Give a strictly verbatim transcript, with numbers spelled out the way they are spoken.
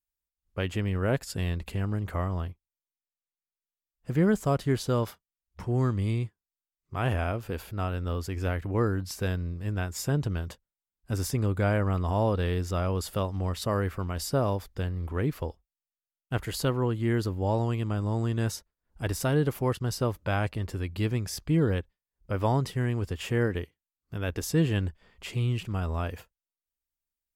by Jimmy Rex and Cameron Carling. Have you ever thought to yourself, poor me? I have, if not in those exact words, then in that sentiment. As a single guy around the holidays, I always felt more sorry for myself than grateful. After several years of wallowing in my loneliness, I decided to force myself back into the giving spirit by volunteering with a charity, and that decision changed my life.